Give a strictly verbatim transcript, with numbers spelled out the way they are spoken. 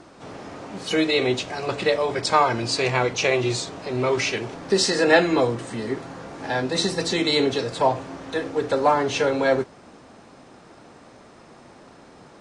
through the image and look at it over time and see how it changes in motion. This is an M mode view, and this is the two D image at the top with the line showing where we